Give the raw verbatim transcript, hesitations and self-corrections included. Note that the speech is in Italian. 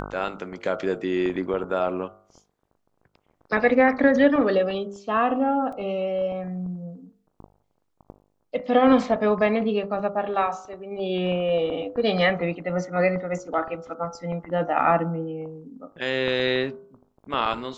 tanto mi capita di, di guardarlo. Ma perché l'altro giorno volevo iniziarlo e, e però non sapevo bene di che cosa parlasse, quindi, quindi niente, mi chiedevo se magari tu avessi qualche informazione in più da darmi. Boh. Eh, ma non,